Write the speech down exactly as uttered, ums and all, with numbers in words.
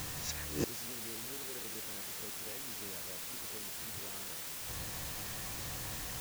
This is going to be a little bit of a different episode today. Usually I have people bring the people on